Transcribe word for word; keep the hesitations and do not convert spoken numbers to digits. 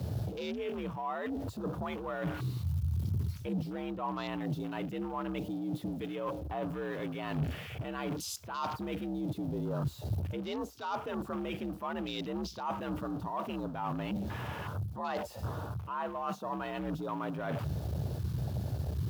it hit me hard to the point where it drained all my energy, and I didn't want to make a YouTube video ever again. And I stopped making YouTube videos. It didn't stop them from making fun of me. It didn't stop them from talking about me. But I lost all my energy, all my drive.